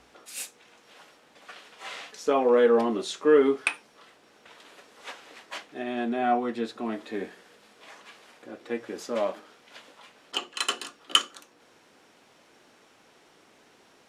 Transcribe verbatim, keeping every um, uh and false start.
accelerator on the screw. And now we're just going to gotta take this off.